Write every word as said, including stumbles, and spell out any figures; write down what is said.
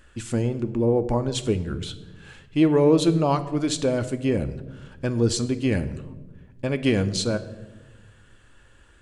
He feigned to blow upon his fingers. He arose and knocked with his staff again, and listened again, and again sat